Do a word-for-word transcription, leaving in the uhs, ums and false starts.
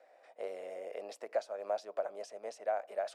Eh, en este caso, además, yo para mí ese mes era, era